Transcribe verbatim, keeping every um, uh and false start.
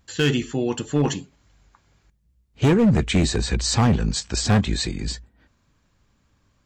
thirty-four to forty. Hearing that Jesus had silenced the Sadducees,